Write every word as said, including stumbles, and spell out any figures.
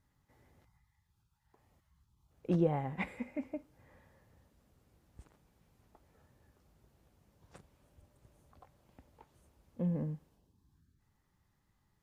Yeah. Hmm.